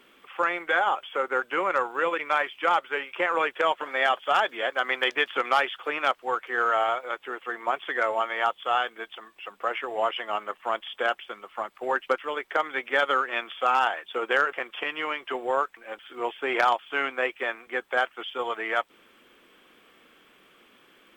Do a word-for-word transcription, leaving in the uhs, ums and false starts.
framed out. So they're doing a really nice job. So you can't really tell from the outside yet. I mean, they did some nice cleanup work here uh, two or three months ago on the outside, did some, some pressure washing on the front steps and the front porch, but it's really come together inside. So they're continuing to work, and we'll see how soon they can get that facility up.